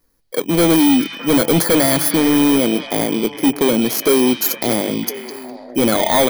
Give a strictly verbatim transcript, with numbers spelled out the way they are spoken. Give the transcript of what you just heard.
really, you know, internationally and, and with people in the States and, you know, all